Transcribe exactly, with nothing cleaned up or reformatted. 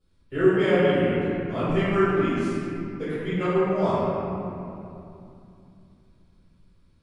Here we have a unit, unfavored least, that could be number one.